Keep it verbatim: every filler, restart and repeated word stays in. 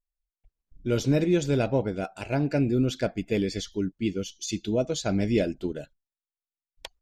Los nervios de la bóveda arrancan de unos capiteles esculpidos situados a media altura.